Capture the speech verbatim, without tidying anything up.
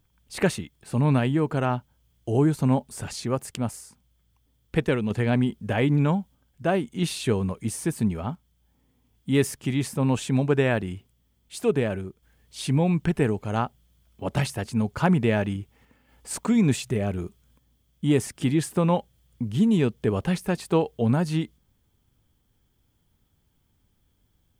しかしその内容からおおよその察しはつきます。ペテロの手紙だいにのだいいっ章の一節には、イエス・キリストのしもべであり、使徒であるシモン・ペテロから私たちの神であり、救い主であるイエス・キリストの義によって私たちと同じ